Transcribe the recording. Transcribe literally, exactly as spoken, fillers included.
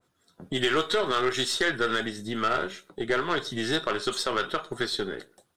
Il est l'auteur d'un logiciel d'analyse d'images, également utilisé par les observateurs professionnels.